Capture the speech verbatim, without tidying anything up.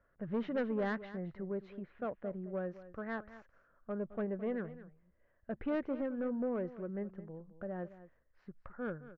the vision of the action into which he felt that he was, perhaps, on the point of entering, appeared to him no more as lamentable, but as superb.